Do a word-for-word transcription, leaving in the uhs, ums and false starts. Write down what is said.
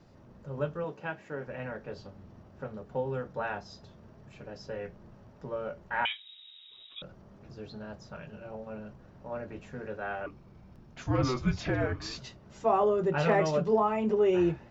The liberal capture of anarchism from the polar blast, should I say, blow, because there's an at sign, and I don't want to. I want to be true to that. Trust the text. Follow the text blindly.